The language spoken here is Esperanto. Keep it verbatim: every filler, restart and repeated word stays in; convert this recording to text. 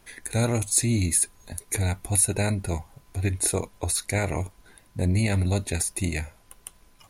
Klaro sciis, ke la posedanto, princo Oskaro, neniam loĝas tie.